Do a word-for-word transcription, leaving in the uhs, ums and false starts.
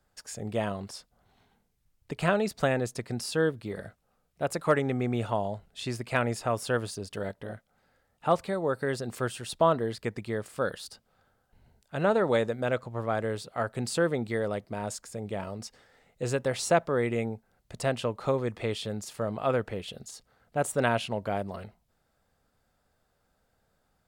and gowns. The county's plan is to conserve gear. That's according to Mimi Hall. She's the county's health services director. Healthcare workers and first responders get the gear first. Another way that medical providers are conserving gear like masks and gowns is that they're separating potential COVID patients from other patients. That's the national guideline.